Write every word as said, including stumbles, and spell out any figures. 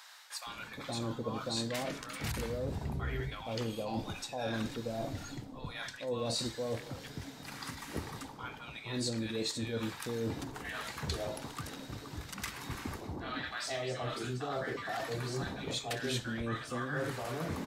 Put down into the county block to the road. Oh, here we go. Oh, here we go. All into, all into that. Oh, yeah, pretty oh, close. That's pretty close. I'm going to get some goodies too. Goodies too. Yeah. Oh, yeah, my Sammy's going to the top. Just screen right on the